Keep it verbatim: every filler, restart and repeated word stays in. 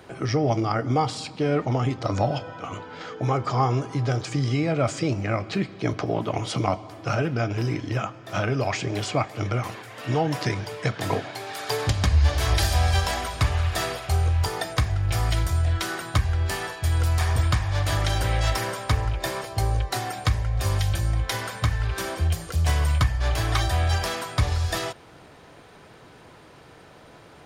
rånar masker och man hittar vapen. Och man kan identifiera fingeravtrycken på dem som att det här är Benny Lilja, det här är Lars-Inge Svartenbrandt. Någonting är på gång.